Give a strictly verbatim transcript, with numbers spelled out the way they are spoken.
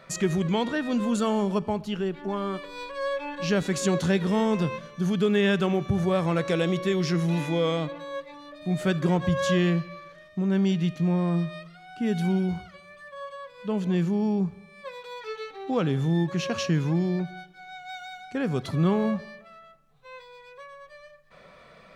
Ce que vous demanderez, vous ne vous en repentirez point. J'ai affection très grande de vous donner aide en mon pouvoir en la calamité où je vous vois. Vous me faites grand pitié. Mon ami, dites-moi, qui êtes-vous? D'où venez-vous? Où allez-vous? Que cherchez-vous? Quel est votre nom?